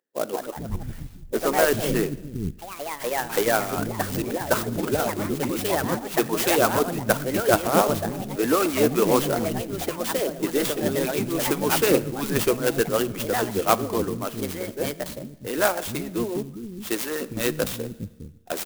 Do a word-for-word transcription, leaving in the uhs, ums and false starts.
Waduh. זאת אומרת שהיה תחבולה, שמשה יעמוד מתחתית ההר ולא יהיה בראש ההר. כדי שהם יגידו שמשה הוא זה שאומר את הדברים, משתמש ברמקול או משהו כזה, אלא שידעו שזה מאת השם.